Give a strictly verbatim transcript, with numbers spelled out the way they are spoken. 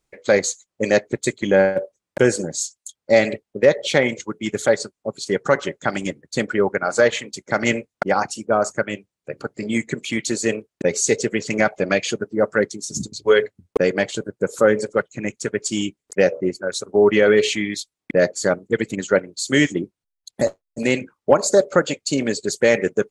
place in that particular business. And that change would be the face of obviously a project coming in, a temporary organization to come in, the I T guys come in, they put the new computers in, they set everything up, they make sure that the operating systems work, they make sure that the phones have got connectivity, that there's no sort of audio issues, that um, everything is running smoothly. And then once that project team is disbanded, the